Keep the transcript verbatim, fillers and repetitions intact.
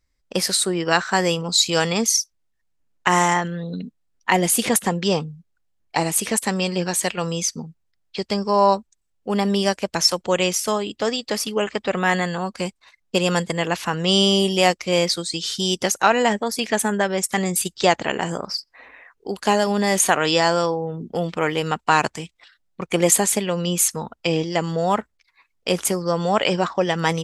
Eso sube y baja de emociones. Am, a las hijas también. A las hijas también les va a hacer lo mismo. Yo tengo una amiga que pasó por eso y todito es igual que tu hermana, ¿no? Que quería mantener la familia, que sus hijitas. Ahora las dos hijas anda, ve, están en psiquiatra las dos. U- Cada una ha desarrollado un, un problema aparte, porque les hace lo mismo. El amor, el pseudoamor es bajo la